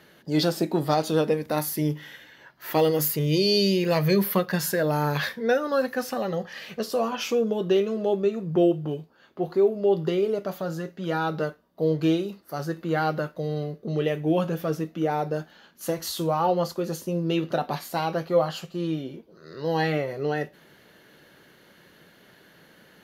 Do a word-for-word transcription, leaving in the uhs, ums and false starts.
E eu já sei que o Watson já deve estar assim, falando assim, ih, lá veio o fã cancelar. Não, não é cancelar não. Eu só acho o humor dele um humor meio bobo. Porque o humor dele é pra fazer piada com gay, fazer piada com, com mulher gorda, fazer piada sexual, umas coisas assim meio ultrapassadas que eu acho que não é, não é